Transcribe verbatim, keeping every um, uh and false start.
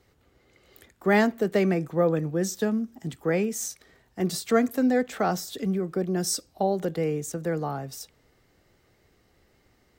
Grant that they may grow in wisdom and grace and strengthen their trust in your goodness all the days of their lives.